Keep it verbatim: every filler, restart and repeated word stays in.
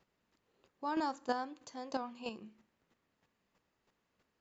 One of them turned on him.